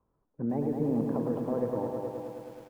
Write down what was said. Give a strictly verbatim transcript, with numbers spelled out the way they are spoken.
The magazine covers articles